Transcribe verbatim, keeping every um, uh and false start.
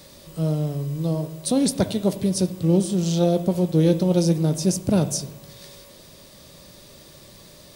No, co jest takiego w pięćset plus, że powoduje tą rezygnację z pracy?